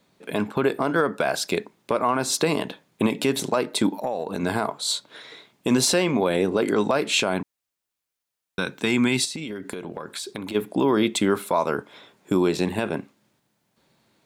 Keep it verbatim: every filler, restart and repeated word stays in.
and put it under a basket, but on a stand, and it gives light to all in the house. In the same way, let your light shine, that they may see your good works and give glory to your Father who is in heaven.